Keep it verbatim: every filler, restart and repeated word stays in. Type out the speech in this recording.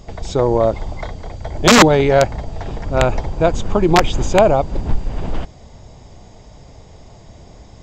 So uh, anyway, uh, uh, that's pretty much the setup.